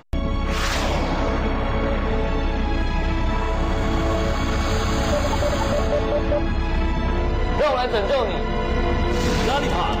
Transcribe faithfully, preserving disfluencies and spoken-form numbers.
让我来拯救你，拉里塔。